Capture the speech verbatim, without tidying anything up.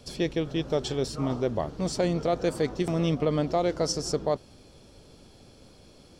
fie cheltuite acele sume de bani. Nu s-a intrat efectiv în implementare ca să se poată